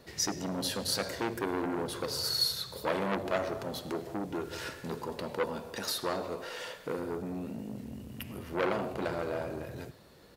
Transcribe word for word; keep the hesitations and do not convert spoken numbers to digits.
Cette dimension sacrée que l'on soit croyant ou pas, je pense beaucoup de nos contemporains perçoivent, euh, voilà un peu la, la, la